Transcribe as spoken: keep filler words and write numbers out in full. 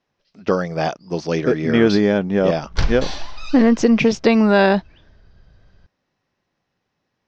during that those later years. Near the end, yeah. Yeah. Yep. And it's interesting the